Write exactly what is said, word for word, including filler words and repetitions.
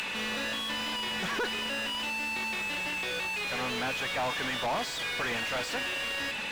Kind of magic alchemy boss. Pretty interesting.